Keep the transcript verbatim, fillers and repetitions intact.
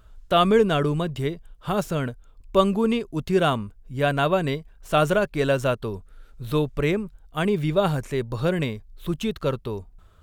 तामिळनाडूमध्ये हा सण पंगुनी उथिराम या नावाने साजरा केला जातो, जो प्रेम आणि विवाहाचे बहरणे सूचित करतो.